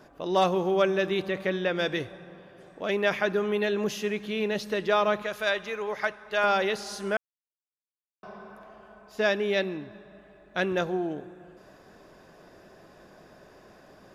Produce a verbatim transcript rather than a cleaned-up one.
فالله هو الذي تكلم به. وإن أحد من المشركين استجارك فأجره حتى يسمع. ثانياً أنه